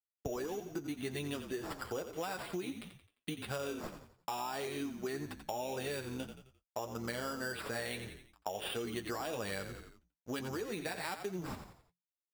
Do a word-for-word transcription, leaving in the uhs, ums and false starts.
spoiled the beginning of this clip last week because I went all in on the Mariner saying, I'll show you dry land, when really that happens